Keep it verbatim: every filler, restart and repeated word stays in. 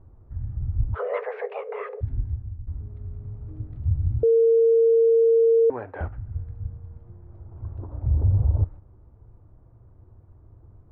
I'll never forget that. You end up.